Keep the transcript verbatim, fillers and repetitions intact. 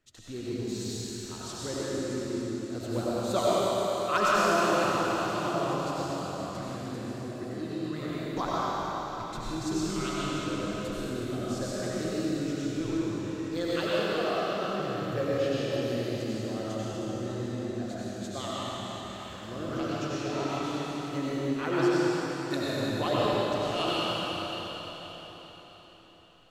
to be able to spread it as well. So I started, but it took me some time to set my things to do, and I think uh, very short in regards to when to stop, learn how to trade off, and I was uh, right.